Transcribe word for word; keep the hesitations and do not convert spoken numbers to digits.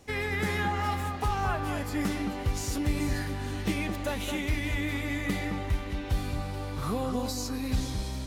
А в пам'яті сміх і птахи, голоси.